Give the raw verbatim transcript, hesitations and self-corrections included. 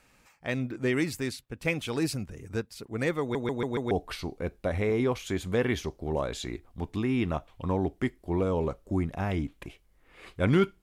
And there is this potential, isn't there, that whenever we Oksu, että he ei ole siis verisukulaisia, mutta Liina on ollut pikku Leolle kuin äiti. Ja nyt